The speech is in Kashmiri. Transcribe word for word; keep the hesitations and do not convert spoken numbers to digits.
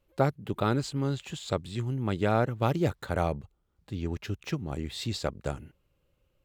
تتھ دکانس منٛز چھ سبزی ہُند معیار واریاہ خراب تہٕ یہ وٕچھتھ چھ مایوسی سپدان۔